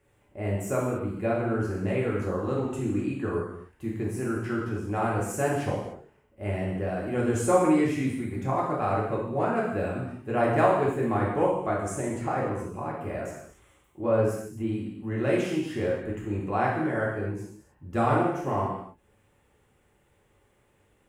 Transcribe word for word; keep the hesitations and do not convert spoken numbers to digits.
And some of the governors and mayors are a little too eager to consider churches not essential. And, uh, you know, there's so many issues we could talk about it, but one of them that I dealt with in my book by the same title as the podcast was the relationship between Black Americans, Donald Trump,